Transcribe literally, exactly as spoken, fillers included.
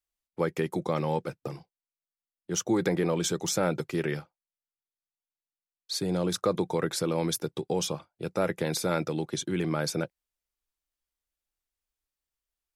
vaikkei kukaan ole opettanut. Jos kuitenkin olisi joku sääntökirja. Siinä olisi katukorikselle omistettu osa ja tärkein sääntö lukisi ylimmäisenä